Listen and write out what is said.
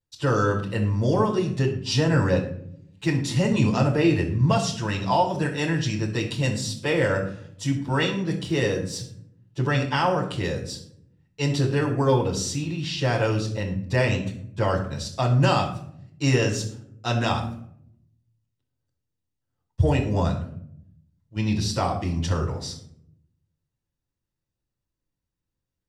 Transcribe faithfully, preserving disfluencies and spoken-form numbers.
disturbed and morally degenerate continue unabated, mustering all of their energy that they can spare to bring the kids, to bring our kids into their world of seedy shadows and dank darkness. Enough is enough. Point one, we need to stop being turtles.